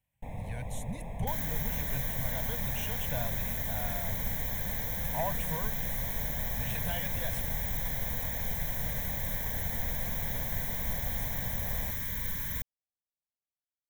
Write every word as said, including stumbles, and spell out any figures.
Il y a un petit nid de poule, là. Moi, je, je me rappelle d'une shot, j'étais allé à Hartford, mais j'étais arrêté à ce point.